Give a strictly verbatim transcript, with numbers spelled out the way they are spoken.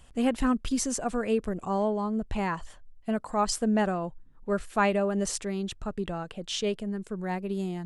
They had found pieces of her apron all along the path and across the meadow where Fido and the strange puppy dog had shaken them from Raggedy Ann.